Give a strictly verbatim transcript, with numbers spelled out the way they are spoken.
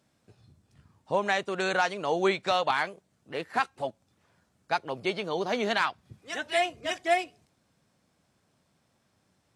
Hôm nay tôi đưa ra những nội quy cơ bản để khắc phục. Các đồng chí chiến hữu thấy như thế nào? Nhất trí, nhất trí.